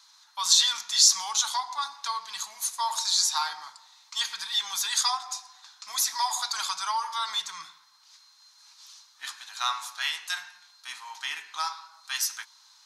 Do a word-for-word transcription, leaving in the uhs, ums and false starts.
Als Schild ist das Morschenkoppen, da bin ich aufgewachsen, das ist das Heim. Ich bin der Imus Richard, Musik machen tue ich an der Orgel mit dem... Ich bin der Kampf Peter, bin von Birkla, besser bekannt.